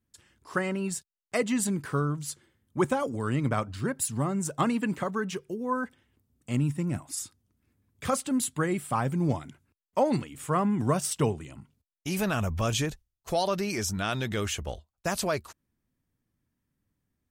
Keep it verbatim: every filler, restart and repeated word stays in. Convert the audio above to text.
crannies, edges, and curves without worrying about drips, runs, uneven coverage, or anything else. Custom Spray five in one. Only from Rust-Oleum. Even on a budget, quality is non-negotiable. That's why